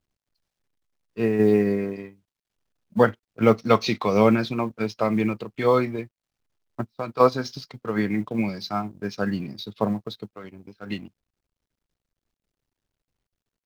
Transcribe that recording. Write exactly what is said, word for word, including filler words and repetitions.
Eh, bueno, el la oxicodona es, una, es también otro opioide. Bueno, son todos estos que provienen como de esa, de esa línea, esos fármacos que provienen de esa línea.